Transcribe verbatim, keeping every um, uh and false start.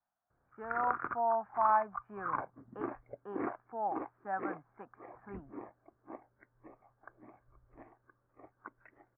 zero four five zero eight eight four seven six three.